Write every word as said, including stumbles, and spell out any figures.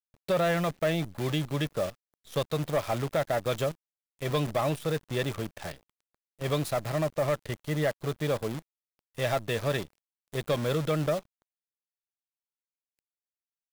ଉତ୍ତରାୟଣ ପାଇଁ ଗୁଡ଼ିଗୁଡ଼ିକ ସ୍ୱତନ୍ତ୍ର ହାଲୁକା କାଗଜ ଏବଂ ବାଉଁଶରେ ତିଆରି ହୋଇଥାଏ ଏବଂ ସାଧାରଣତଃ ଠିକିରି ଆକୃତିର ହୋଇ ଏହା ଦେହରେ ଏକ ମେରୁଦଣ୍ଡ